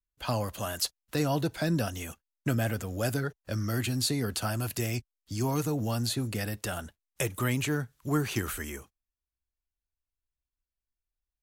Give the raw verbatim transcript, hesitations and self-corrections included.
Power plants, they all depend on you. No matter the weather, emergency, or time of day, you're the ones who get it done. At Grainger, we're here for you.